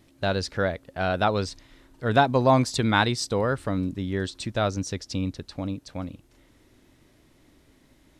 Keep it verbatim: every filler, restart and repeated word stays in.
That is correct. Uh, that was, or that belongs to Maddie Store from the years two thousand sixteen to twenty twenty.